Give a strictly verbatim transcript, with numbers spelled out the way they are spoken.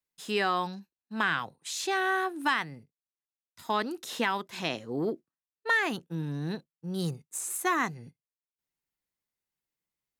向茅舍灣，斷橋頭，賣黃銀山。